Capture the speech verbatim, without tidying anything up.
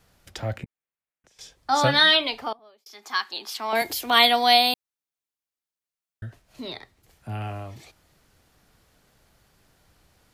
Talking. Oh, Some... and I'm the co-host of Talking Shorts, by the way. Yeah. Um.